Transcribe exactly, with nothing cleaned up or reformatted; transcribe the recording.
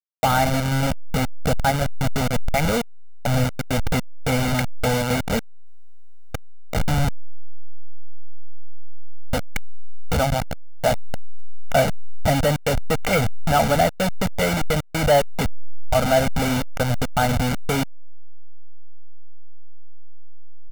find the alignment into a rectangle, and then we get the same for this. We don't want that. Uh, and then press the K. Now when I press the K, you can see that it's automatically going to find the